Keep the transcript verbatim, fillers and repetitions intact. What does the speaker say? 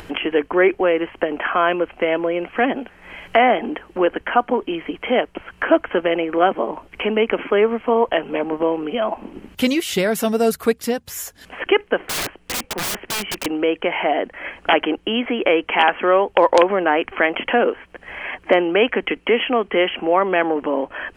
which is a great way to spend time with family and friends. And with a couple easy tips, cooks of any level can make a flavorful and memorable meal. Can you share some of those quick tips? Skip the f- recipes you can make ahead, like an easy egg casserole or overnight French toast. Then make a traditional dish more memorable